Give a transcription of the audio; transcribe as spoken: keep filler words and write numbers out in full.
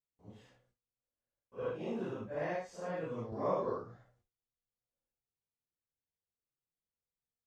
but into the back side of the rubber.